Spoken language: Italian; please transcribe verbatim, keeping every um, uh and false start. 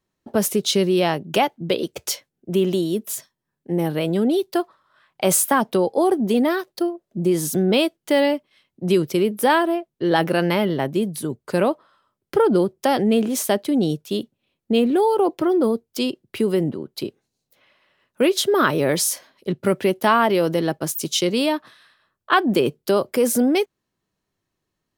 pasticceria Get Baked di Leeds, nel Regno Unito, è stato ordinato di smettere di utilizzare la granella di zucchero prodotta negli Stati Uniti nei loro prodotti più venduti. Rich Myers, il proprietario della pasticceria, ha detto che smettere